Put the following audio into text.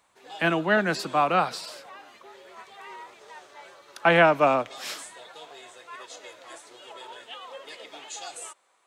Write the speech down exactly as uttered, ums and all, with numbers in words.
and awareness about us. I have... Uh,